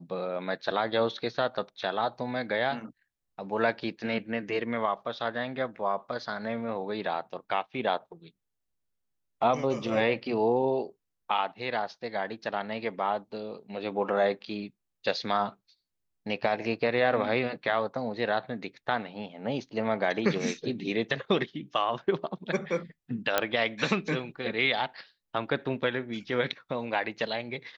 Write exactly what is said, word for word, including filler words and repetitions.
अब मैं चला गया उसके साथ। अब चला तो मैं गया। हम्म। अब बोला कि इतने हम्म। इतने देर में वापस आ जाएंगे। अब वापस आने में हो गई रात, और काफी रात हो गई। अब जो है कि वो आधे रास्ते गाड़ी चलाने के बाद मुझे बोल रहा है कि चश्मा निकाल के, कह रहे यार हम्म। भाई मैं क्या बताऊं, मुझे रात में दिखता नहीं है ना, इसलिए मैं गाड़ी जो है कि धीरे चला रही। बाप रे बाप, मैं डर गया एकदम से। हम कह रहे यार, हम कह तुम पहले पीछे बैठो, हम गाड़ी चलाएंगे।